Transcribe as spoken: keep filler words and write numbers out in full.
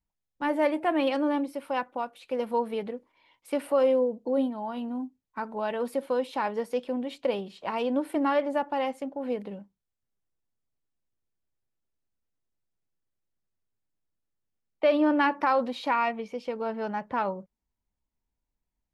Mas ali também, eu não lembro se foi a Pops que levou o vidro, se foi o, o Nhonho agora, ou se foi o Chaves. Eu sei que um dos três. Aí no final eles aparecem com o vidro. Tem o Natal do Chaves. Você chegou a ver o Natal?